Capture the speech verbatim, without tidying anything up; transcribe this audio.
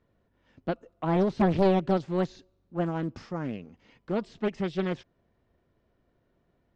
But I also hear God's voice when I'm praying. God speaks, as you know,